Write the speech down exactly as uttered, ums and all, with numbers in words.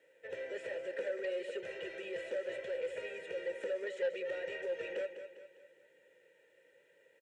Let's have the courage so we can be a service, planting seeds when they flourish. Everybody will be nervous.